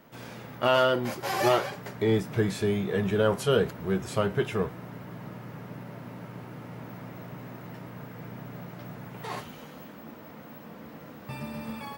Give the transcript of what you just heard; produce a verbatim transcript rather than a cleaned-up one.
and that is P C Engine L T with the same picture on.